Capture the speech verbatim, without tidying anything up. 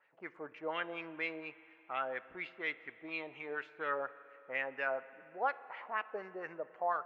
Thank you for joining me. I appreciate you being here, sir. And uh, what happened in the park